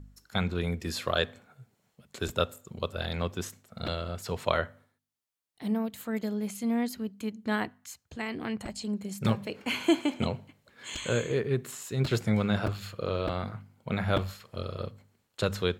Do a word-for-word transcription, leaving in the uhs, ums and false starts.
kind of doing this right. At least that's what I noticed uh, so far. A note for the listeners: we did not plan on touching this topic. No, no. Uh, it's interesting when I have uh, when I have uh, chats with